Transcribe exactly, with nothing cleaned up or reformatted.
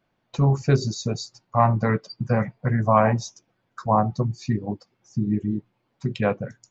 Two physicists pondered the revised quantum field theory together.